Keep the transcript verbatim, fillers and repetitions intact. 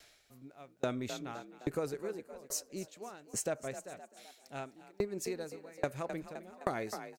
of the Mishnah, because it really quotes each one step by step. Um, you can even see it as a way of helping to memorize